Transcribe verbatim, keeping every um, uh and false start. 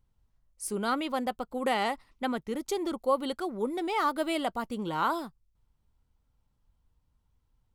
Tsunami வந்தப்ப கூட நம்ம திருச்செந்தூர் கோவிலுக்கு ஒண்ணுமே ஆகவே இல்ல பாத்தீங்களா!